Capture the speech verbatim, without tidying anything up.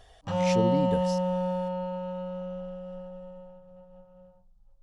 You shall lead us.